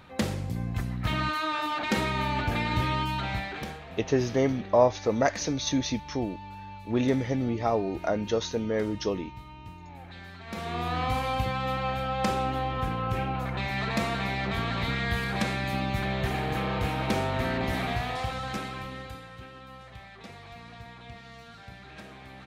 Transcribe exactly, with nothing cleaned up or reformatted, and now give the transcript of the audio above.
It is named after Maxim Soucy Proulx, William Henry Howell, and Justin Mary Jolly.